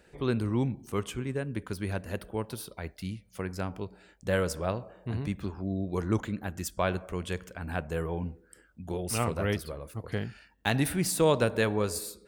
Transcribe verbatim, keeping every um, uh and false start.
People in the room virtually then, because we had headquarters, I T, for example, there as well, mm-hmm. and people who were looking at this pilot project and had their own goals oh, for that great. as well, of course. Okay. And if we saw that there was